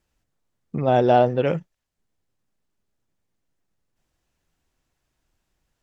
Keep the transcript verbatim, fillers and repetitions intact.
Malandro.